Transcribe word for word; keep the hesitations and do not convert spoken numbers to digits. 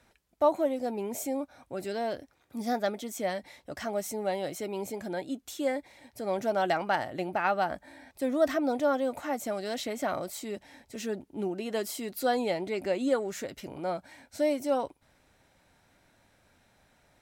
包括这个明星，我觉得你像咱们之前有看过新闻，有一些明星可能一天就能赚到两百零八万，就如果他们能赚到这个快钱，我觉得谁想要去就是努力的去钻研这个业务水平呢？所以就